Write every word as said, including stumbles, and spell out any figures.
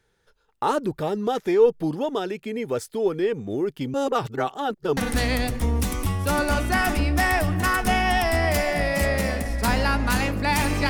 આ દુકાનમાં તેઓ પૂર્વ માલિકીની વસ્તુઓને મૂળ કિંમતમાં